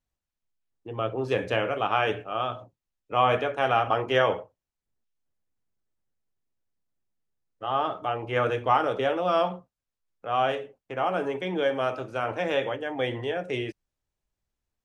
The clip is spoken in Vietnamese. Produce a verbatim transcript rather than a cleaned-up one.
nhưng mà cũng diễn trèo rất là hay đó. Rồi tiếp theo là bằng kiều. Đó, bằng kiều thì quá nổi tiếng đúng không? Rồi thì đó là những cái người mà thuộc dạng thế hệ của anh em mình nhé, thì